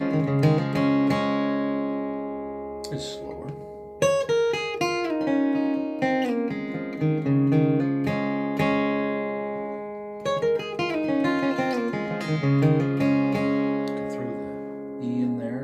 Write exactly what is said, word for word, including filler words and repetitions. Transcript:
It's slower.